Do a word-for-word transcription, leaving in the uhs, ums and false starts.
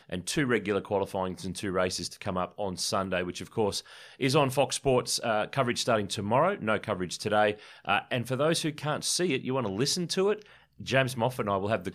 and two regular qualifyings and two races to come up on Sunday, which, of course, is on Fox Sports. Uh, coverage starting tomorrow, no coverage today. Uh, and for those who can't see it, you want to listen to it, James Moffat and I will have the